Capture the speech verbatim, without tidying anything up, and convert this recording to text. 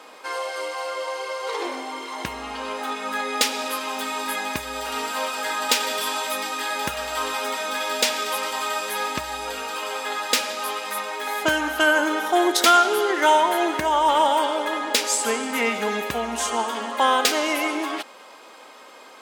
纷纷红尘扰扰，岁月用风霜把泪